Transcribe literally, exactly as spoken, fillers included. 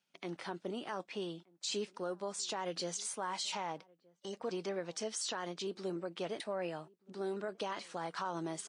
and Company L P, Chief Global Strategist slash Head, Equity Derivative Strategy Bloomberg editorial, Bloomberg Gadfly columnist.